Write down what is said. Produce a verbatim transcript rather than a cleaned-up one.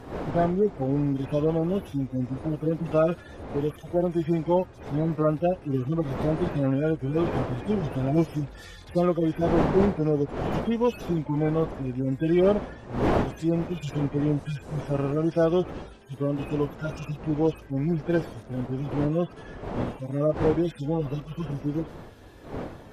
En cambio, con un Rizadonomus cincuenta y cinco treinta y tal, pero estos cuarenta y cinco son planta y los números restantes en la unidad de cuidados intensivos en la U C I. Están localizados veinte nuevos positivos, cinco menos que el día anterior, trescientos sesenta y uno testes realizados, situándose los casos activos en mil trescientos treinta y dos menos en la jornada previa, según los datos objetivos